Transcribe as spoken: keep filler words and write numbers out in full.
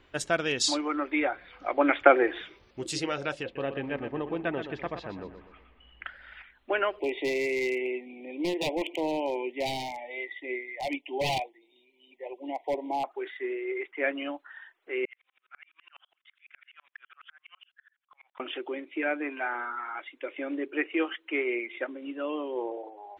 Buenas tardes. Muy buenos días. Buenas tardes. Muchísimas gracias por atenderme. Bueno, cuéntanos, ¿qué está pasando? Bueno, pues eh, en el mes de agosto ya es eh, habitual y de alguna forma pues eh, este año eh, hay menos justificación que otros años como consecuencia de la situación de precios que se han venido